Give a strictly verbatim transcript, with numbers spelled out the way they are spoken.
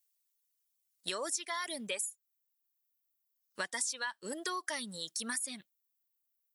用事があるんです。私は運動会に行きません。